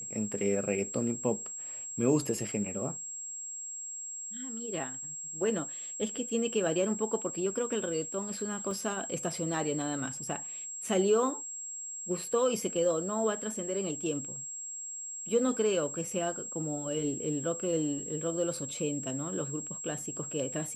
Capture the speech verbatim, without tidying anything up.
entre reggaetón y pop. Me gusta ese género, ¿ah? Ah, mira. Bueno, es que tiene que variar un poco porque yo creo que el reggaetón es una cosa estacionaria nada más. O sea, salió, gustó y se quedó. No va a trascender en el tiempo. Yo no creo que sea como el, el rock, el, el rock de los ochenta, ¿no? Los grupos clásicos que